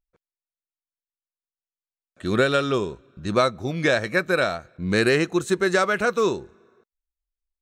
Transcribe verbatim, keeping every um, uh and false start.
क्यों रे लल्लू, दिमाग घूम गया है क्या तेरा? मेरे ही कुर्सी पे जा बैठा तू।